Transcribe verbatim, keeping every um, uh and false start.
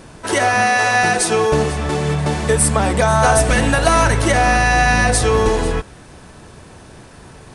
Cash, oh, it's my guy. I spend a lot of cash, oh.